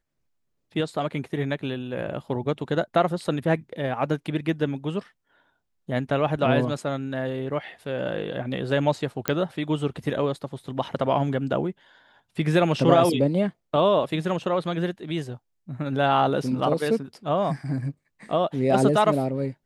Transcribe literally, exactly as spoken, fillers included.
في اصلا اماكن كتير هناك للخروجات وكده. تعرف اصلا ان فيها ج- آه، عدد كبير جدا من الجزر. يعني انت الواحد لو عايز اه. مثلا يروح في، يعني زي مصيف وكده، في جزر كتير قوي يا اسطى في وسط البحر تبعهم جامده قوي. في جزيره مشهوره تبع قوي. اسبانيا. اه في جزيره مشهوره قوي اسمها جزيره ابيزا. لا على في اسم العربيه س... المتوسط. اه اه دي يا اسطى على اسم تعرف. العربية.